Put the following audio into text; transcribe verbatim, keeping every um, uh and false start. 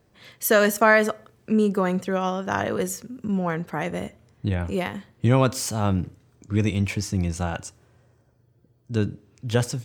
So as far as me going through all of that, it was more in private. Yeah. Yeah. You know what's um, really interesting is that the justif-